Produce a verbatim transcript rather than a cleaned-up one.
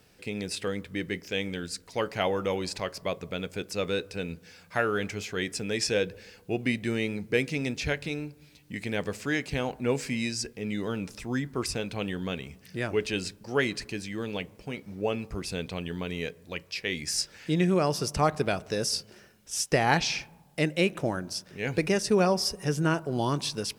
Is starting to be a big thing. There's Clark Howard always talks about the benefits of it and higher interest rates. And they said, we'll be doing banking and checking. You can have a free account, no fees, and you earn three percent on your money, yeah. which is great because you earn like zero point one percent on your money at like Chase. You know who else has talked about this? Stash and Acorns. Yeah. But guess who else has not launched this